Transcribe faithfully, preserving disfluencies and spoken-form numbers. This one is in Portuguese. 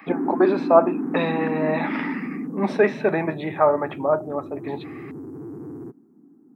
Como você já sabe, é... não sei se você lembra de How I Met Your Mother, uma série que a gente